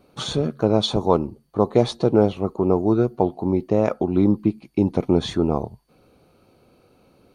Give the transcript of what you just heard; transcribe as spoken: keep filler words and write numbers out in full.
Rússia quedà segon, però aquesta no és reconeguda pel Comitè Olímpic Internacional.